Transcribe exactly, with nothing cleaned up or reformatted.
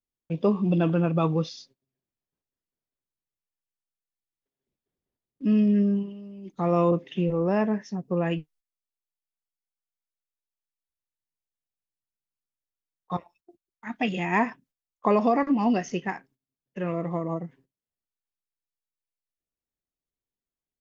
Itu benar-benar bagus. Mmm, kalau thriller satu lagi kok apa ya, kalau horor mau nggak sih, Kak? Thriller horor.